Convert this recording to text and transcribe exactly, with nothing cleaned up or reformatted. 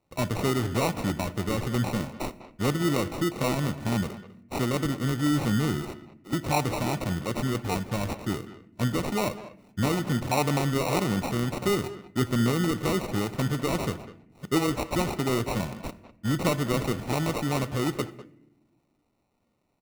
episode is brought to you by Progressive Insurance. Whether you love true crime or comedy, celebrity interviews or news, we call the shots and listen to your podcast too. And guess what? Now you can call them on your auto insurance too, with the name that goes to it from Progressive. It was just the way it sounds. You tell Progressive how much you want to pay for